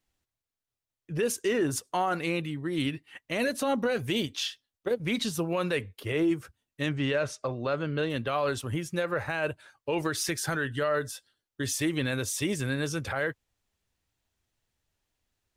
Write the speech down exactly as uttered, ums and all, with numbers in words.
this is on Andy Reid, and it's on Brett Veach. Brett Veach is the one that gave M V S eleven million dollars when he's never had over six hundred yards receiving in a season in his entire